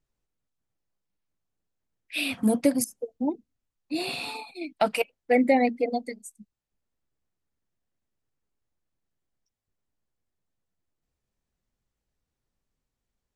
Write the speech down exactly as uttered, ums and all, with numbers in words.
¿No te gustó? Ok, cuéntame qué no te gustó.